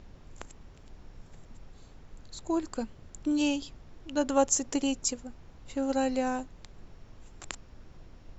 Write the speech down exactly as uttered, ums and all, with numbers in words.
сколько дней до двадцать третьего февраля